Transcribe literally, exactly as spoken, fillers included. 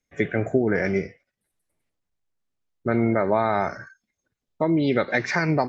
ฟิกทั้งคู่เลยอันนี้มันแบบว่าก็มีแบบแอคชั่นดรา